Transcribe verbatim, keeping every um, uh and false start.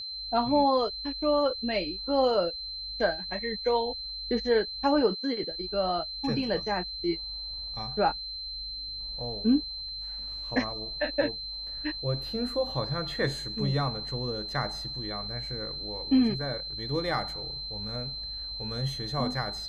然嗯后他说每一个省还是州，就是它会有自己的一个固定的政策假期，啊，是吧？哦，嗯，好吧，我我我听说好像确实不一嗯样的州的假期不一样，但是我我是嗯在维多利亚州，我们我们学校嗯假期